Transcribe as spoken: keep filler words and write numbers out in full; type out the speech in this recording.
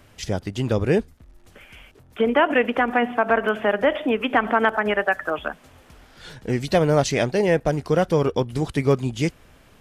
Światy. Dzień dobry. Dzień dobry, witam Państwa bardzo serdecznie. Witam Pana, Panie redaktorze. Witamy na naszej antenie. Pani kurator od dwóch tygodni dzieci